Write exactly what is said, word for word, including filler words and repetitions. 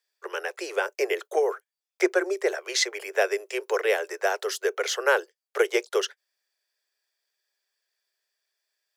forma nativa en el Core, que permite la visibilidad en tiempo real de datos de personal, proyectos